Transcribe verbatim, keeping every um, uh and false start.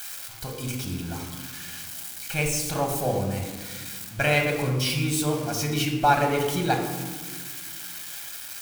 il kill, che strofone, breve, conciso, a sedici barre del kill